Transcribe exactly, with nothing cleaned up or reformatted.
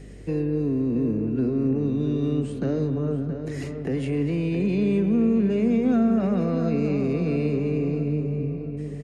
तशरीफ ले आए।